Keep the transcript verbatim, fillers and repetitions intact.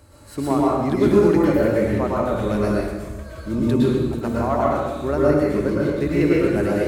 சுமார் இருபது கோடி கட்டடங்கள் பார்க்கப்பட்டுள்ளன. இன்றும் அந்த பாடம் குழந்தைகள் முதல் பெரியவர்கள் வரை